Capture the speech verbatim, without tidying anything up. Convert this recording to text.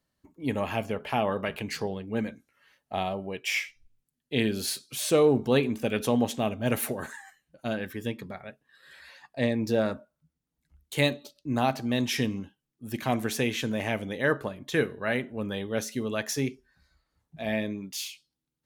you know, have their power by controlling women, uh, which is so blatant that it's almost not a metaphor, uh, if you think about it. And uh, can't not mention the conversation they have in the airplane too, right? When they rescue Alexei and